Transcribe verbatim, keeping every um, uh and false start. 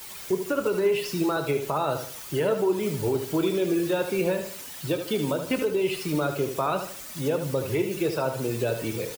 उत्तर प्रदेश सीमा के पास यह बोली भोजपुरी में मिल जाती है, जबकि मध्य प्रदेश सीमा के पास यह बघेली के साथ मिल जाती है।